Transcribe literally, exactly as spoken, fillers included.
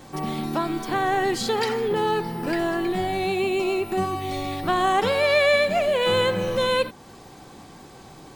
Van het huiselijke leven waarin